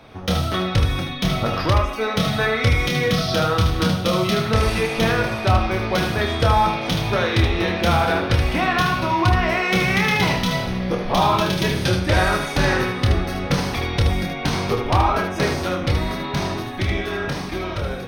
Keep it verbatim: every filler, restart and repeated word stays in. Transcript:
Across the nation, though you know you can't stop it when they start to pray. You gotta get out the way. The politics are dancing. The politics are feeling good.